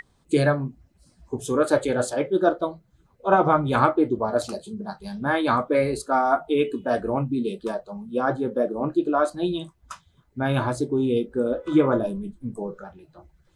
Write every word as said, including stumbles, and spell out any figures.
चेहरा खूबसूरत सा चेहरा साइड पे करता हूँ और अब हम यहाँ पे दोबारा सिलेक्शन बनाते हैं। मैं यहाँ पे इसका एक बैकग्राउंड भी लेके आता हूँ। आज ये बैकग्राउंड की क्लास नहीं है, मैं यहाँ से कोई एक ये वाला इमेज इंपोर्ट कर लेता हूँ।